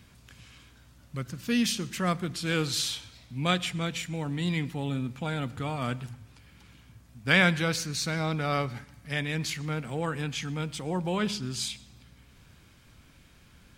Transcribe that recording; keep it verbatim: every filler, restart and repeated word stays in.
But the Feast of Trumpets is much, much more meaningful in the plan of God than just the sound of an instrument or instruments or voices.